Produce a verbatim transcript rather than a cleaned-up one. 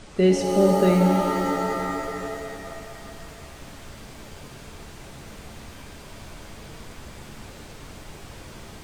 ter esse ponto aí, né?